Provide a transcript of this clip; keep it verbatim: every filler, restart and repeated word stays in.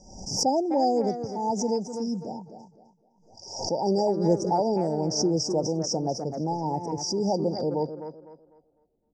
Find a way with positive feedback. Well, I know with Eleanor, when she was struggling so much with math, if she had been able